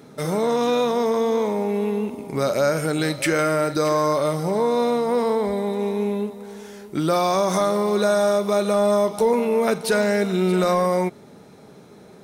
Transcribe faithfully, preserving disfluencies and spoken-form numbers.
و اهل جدائهم لا حول ولا قوة الا